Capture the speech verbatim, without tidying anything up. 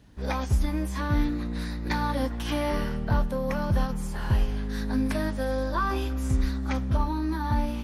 Lost in time, not a care about the world outside, under the lights, up all night.